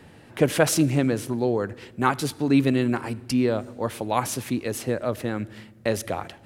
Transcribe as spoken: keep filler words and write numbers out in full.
confessing him as Lord, not just believing in an idea or philosophy as of him as God.